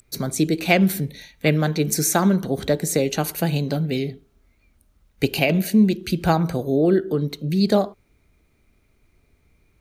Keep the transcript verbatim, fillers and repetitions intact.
muss man sie bekämpfen, wenn man den Zusammenbruch der Gesellschaft verhindern will. Bekämpfen mit Pipamperol und wieder